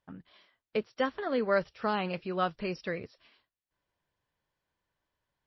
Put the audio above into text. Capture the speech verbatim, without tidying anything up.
It's definitely worth trying if you love pastries.